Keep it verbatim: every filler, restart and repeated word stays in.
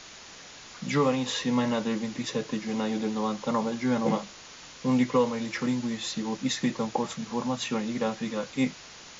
Giovanissima, è nata il ventisette gennaio del novantanove a Genova, un diploma in liceo linguistico, iscritta a un corso di formazione di grafica e